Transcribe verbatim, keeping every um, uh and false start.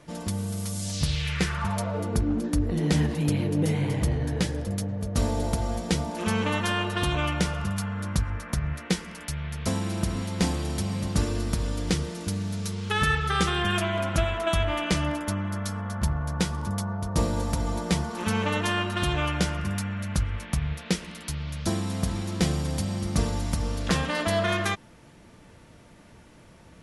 La vie est belle.